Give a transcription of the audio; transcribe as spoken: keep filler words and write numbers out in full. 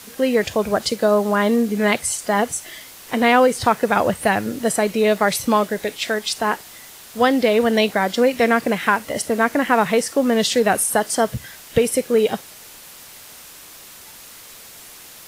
You're told what to go and when, the next steps. And I always talk about with them this idea of our small group at church, that one day when they graduate, they're not going to have this. They're not going to have a high school ministry that sets up basically a